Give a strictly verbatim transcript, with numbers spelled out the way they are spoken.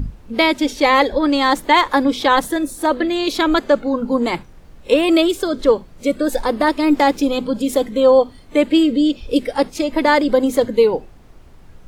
पढ़ाई च शैल होने आस्तै अनुशासन सभनें शा म्हत्तवपूर्ण गुण ऐ। एह् नेईं सोचो जे तुस अद्धा घैंटा चिरें पुज्जी सकदे ओ ते फ्ही बी इक अच्छे खडारी बनी सकदे ओ।